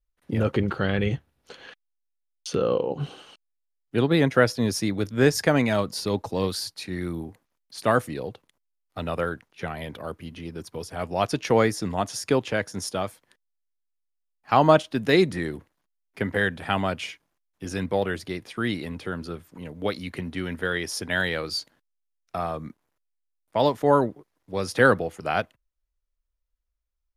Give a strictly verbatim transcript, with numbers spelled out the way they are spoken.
yeah. nook and cranny. So it'll be interesting to see with this coming out so close to Starfield, another giant R P G that's supposed to have lots of choice and lots of skill checks and stuff. How much did they do compared to how much is in Baldur's Gate three in terms of, you know, what you can do in various scenarios? Um, Fallout four was terrible for that.